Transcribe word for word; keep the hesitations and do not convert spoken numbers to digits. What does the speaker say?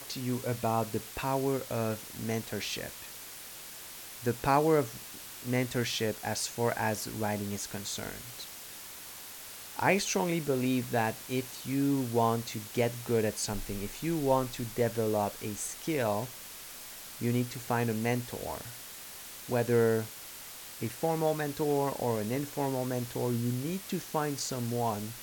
to you about the power of mentorship. The power of mentorship as far as writing is concerned. I strongly believe that if you want to get good at something, if you want to develop a skill, you need to find a mentor. Whether a formal mentor or an informal mentor, you need to find someone